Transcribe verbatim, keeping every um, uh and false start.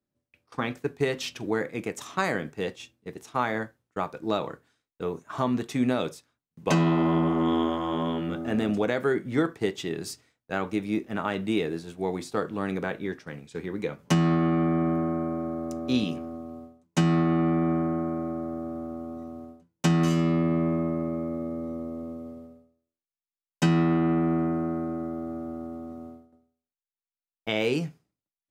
crank the pitch to where it gets higher in pitch. If it's higher, drop it lower. So hum the two notes, bum, and then whatever your pitch is, that'll give you an idea. This is where we start learning about ear training. So here we go. E. A.